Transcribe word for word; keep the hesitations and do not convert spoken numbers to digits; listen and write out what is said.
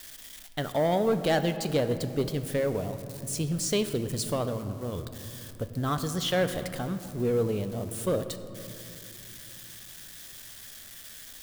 And all were gathered together to bid him farewell, and see him safely with his father on the road, but not as the sheriff had come, wearily and on foot,